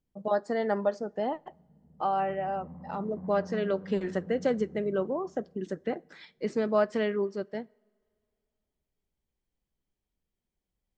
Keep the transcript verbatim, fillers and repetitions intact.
बहुत सारे नंबर्स होते हैं। और अ, हम लोग बहुत सारे लोग खेल सकते हैं, चाहे जितने भी लोग हो सब खेल सकते हैं। इसमें बहुत सारे रूल्स होते हैं।